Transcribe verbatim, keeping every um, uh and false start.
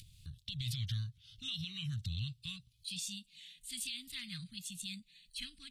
都别较真儿，乐呵乐呵得了啊。据悉，此前在两会期间，全国